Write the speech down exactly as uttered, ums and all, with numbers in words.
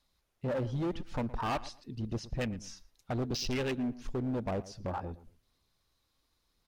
Er erhielt vom Papst die Dispens, alle bisherigen Pfründe beizubehalten.